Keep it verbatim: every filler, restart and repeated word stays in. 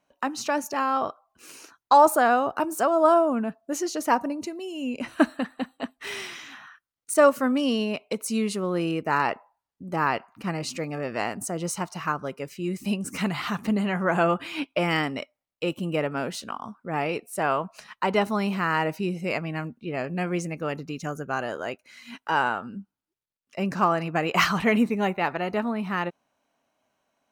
I'm stressed out. Also, I'm so alone. This is just happening to me. So for me, it's usually that that kind of string of events. I just have to have like a few things kind of happen in a row and it can get emotional, right? So I definitely had a few things. I mean, I'm, you know, no reason to go into details about it, like, um, and call anybody out or anything like that. But I definitely had